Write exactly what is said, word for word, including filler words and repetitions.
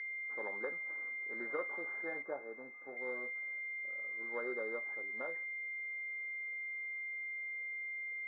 sur l'emblème, et les autres c'est un carré. Donc pour euh, vous le voyez d'ailleurs sur l'image.